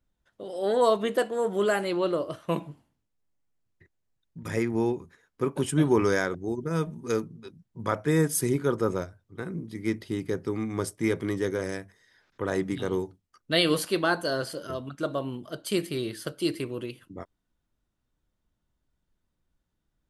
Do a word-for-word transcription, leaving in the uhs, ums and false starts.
वो अभी तक वो भूला नहीं, बोलो। भाई वो, पर कुछ भी बोलो यार, वो ना अ, बातें सही करता था ना, कि ठीक है तुम मस्ती अपनी जगह है, पढ़ाई भी हम्म। करो। नहीं, उसकी बात अ, स- अ, मतलब हम अच्छी थी, सच्ची थी पूरी।